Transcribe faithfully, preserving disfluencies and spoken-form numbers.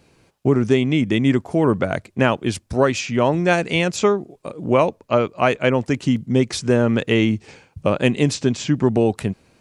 What do they need? They need a quarterback. Now, is Bryce Young that answer? Uh, well, uh, I, I don't think he makes them a uh, an instant Super Bowl contender.